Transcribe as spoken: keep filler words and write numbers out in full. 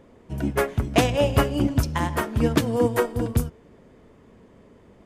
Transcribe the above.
and I'm yours.